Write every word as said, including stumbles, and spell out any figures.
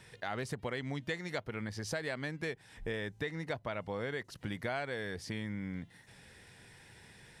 a veces por ahí muy técnicas, pero necesariamente eh, técnicas para poder explicar eh, sin...